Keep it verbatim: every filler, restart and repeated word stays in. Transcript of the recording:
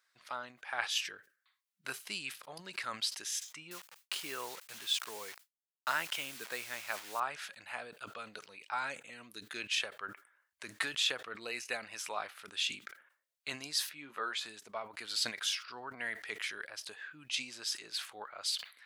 and find pasture. The thief only comes to steal, kill, and destroy. I came that they may have life and have it abundantly. I am the good shepherd. The good shepherd lays down his life for the sheep. In these few verses, the Bible gives us an extraordinary picture as to who Jesus is for us.